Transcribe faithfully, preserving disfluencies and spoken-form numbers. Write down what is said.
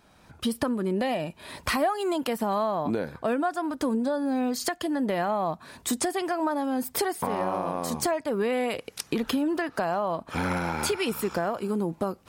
비슷한 분인데 다영이님께서 네. 얼마 전부터 운전을 시작했는데요. 주차 생각만 하면 스트레스예요. 아. 주차할 때 왜 이렇게 힘들까요? 아. 팁이 있을까요? 이거는 오빠